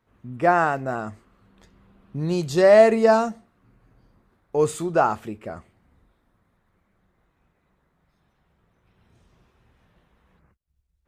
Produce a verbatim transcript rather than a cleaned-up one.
Ghana, Nigeria o Sudafrica?